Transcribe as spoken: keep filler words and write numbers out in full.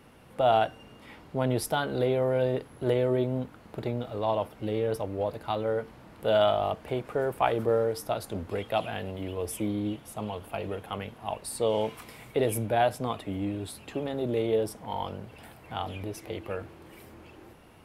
But when you start layer, layering, putting a lot of layers of watercolor, the paper fiber starts to break up and you will see some of the fiber coming out. So it is best not to use too many layers on um, this paper.